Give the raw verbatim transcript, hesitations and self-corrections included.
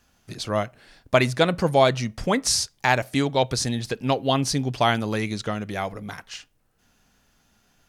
this, right? But he's going to provide you points at a field goal percentage that not one single player in the league is going to be able to match.